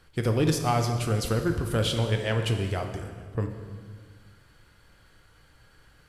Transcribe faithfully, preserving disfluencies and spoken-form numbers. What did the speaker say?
Get the latest odds and trends for every professional and amateur league out there. From